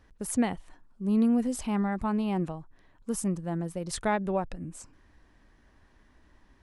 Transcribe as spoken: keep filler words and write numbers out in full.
The smith, leaning with his hammer upon the anvil, listened to them as they described the weapons.